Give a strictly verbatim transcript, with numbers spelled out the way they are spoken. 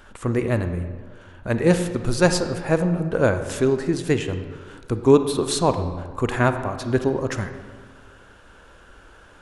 from the enemy. And if the possessor of heaven and earth filled his vision, the goods of Sodom could have but little attraction.